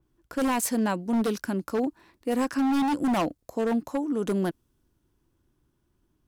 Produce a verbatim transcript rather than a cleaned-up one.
खोला-सोनाब बुन्देलखंडखौ देरहाखांनायनि उनाव खरंखौ लुदोंमोन।